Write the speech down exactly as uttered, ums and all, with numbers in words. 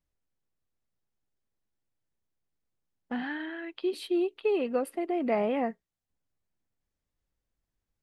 Ah, que chique! Gostei da ideia.